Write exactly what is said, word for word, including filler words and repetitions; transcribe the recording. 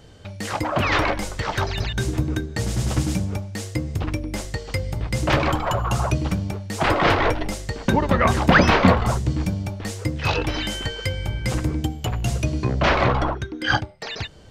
What have I got?